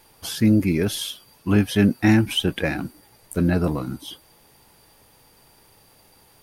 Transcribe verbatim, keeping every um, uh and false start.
Singius lives in Amsterdam, the Netherlands.